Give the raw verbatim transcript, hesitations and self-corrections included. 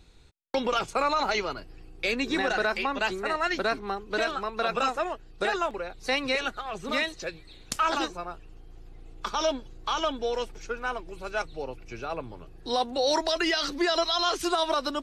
Bıraksana lan hayvanı. Enigi bırak. Bırakmam, e, bıraksana lan iki. Bırakmam, bırakmam, bırakmam. Bıraksana. Gel lan buraya. Sen gel. Gel ağzına gel. Al lan sana. Alın, alın bu orospu çocuğunu alın. Kusacak bu orospu çocuğu, alın bunu. Lan bu ormanı yakmayalım, anasını avradını.